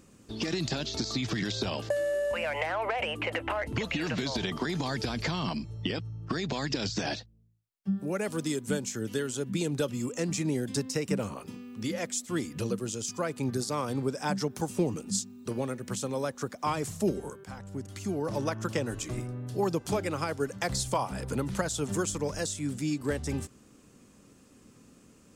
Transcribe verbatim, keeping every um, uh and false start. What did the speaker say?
Get in touch to see for yourself. We are now ready to depart. Book your visit at graybar dot com. Yep, Graybar does that. Whatever the adventure, there's a B M W engineered to take it on. The X three delivers a striking design with agile performance. The one hundred percent electric i four packed with pure electric energy. Or the plug-in hybrid X five, an impressive, versatile S U V granting